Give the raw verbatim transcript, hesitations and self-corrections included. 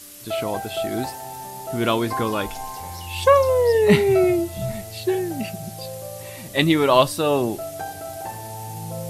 to show all the shoes, he would always go like, sheesh, sheesh. And he would also